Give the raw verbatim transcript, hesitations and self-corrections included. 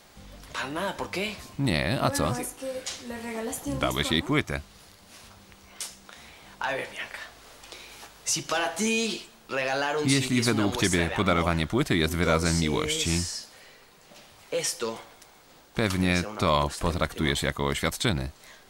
Para nada, ¿por qué? Nie, a co? Dałeś jej płytę. A ver, Bianca. Si para ti regalar un Jeśli według ciebie podarowanie płyty jest wyrazem miłości, pewnie to potraktujesz jako oświadczyny.